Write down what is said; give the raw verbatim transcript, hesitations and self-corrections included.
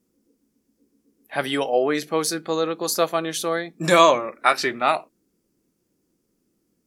Have you always posted political stuff on your story? No, actually not.